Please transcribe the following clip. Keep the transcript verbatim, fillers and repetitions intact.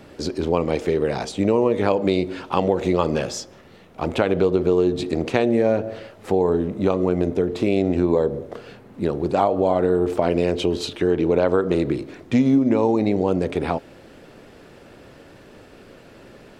is, is one of my favorite asks. You know anyone can help me? I'm working on this. I'm trying to build a village in Kenya for young women thirteen who are, you know, without water, financial security, whatever it may be. Do you know anyone that can help?